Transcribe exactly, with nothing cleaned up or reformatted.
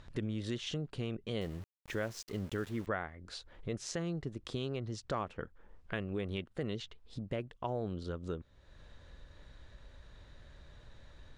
The musician came in, dressed in dirty rags, and sang to the king and his daughter, and when he had finished, he begged alms of them.